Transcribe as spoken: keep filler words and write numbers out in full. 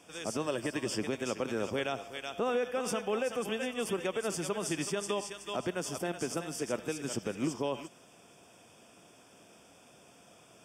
A toda la gente que se encuentra en la parte de afuera. Todavía alcanzan boletos, mis niños, porque apenas estamos iniciando, apenas está empezando este cartel de super lujo.